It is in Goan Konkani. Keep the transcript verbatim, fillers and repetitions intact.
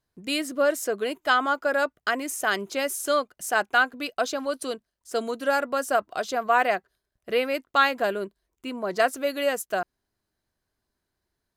दीसभर सगळीं कामां करप आनी सांजचें संक सातांक बी अशें वचून समुद्रार बसप अशें वाऱ्याक, रेंवेंत पांय घालून, ती मजाच वेगळी आसता.